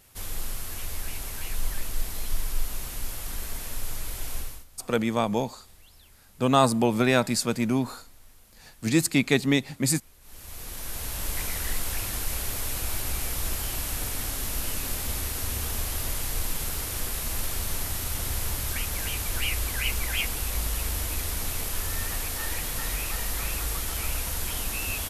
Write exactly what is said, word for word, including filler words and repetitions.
Prebývá Boh. Do nás bol vyliatý Svätý Duch. Vždycky, keď my, my si...